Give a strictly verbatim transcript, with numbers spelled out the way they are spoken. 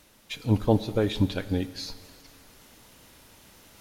and conservation techniques.